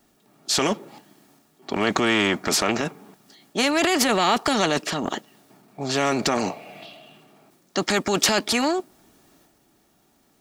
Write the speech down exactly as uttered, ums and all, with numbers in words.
सुनो, तुम्हें कोई पसंद है? ये मेरे जवाब का गलत सवाल। जानता हूँ। तो फिर पूछा क्यों?